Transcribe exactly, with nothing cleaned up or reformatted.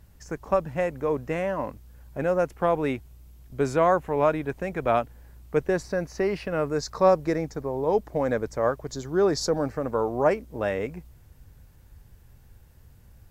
makes the club head go down. I know that's probably bizarre for a lot of you to think about, but this sensation of this club getting to the low point of its arc, which is really somewhere in front of our right leg,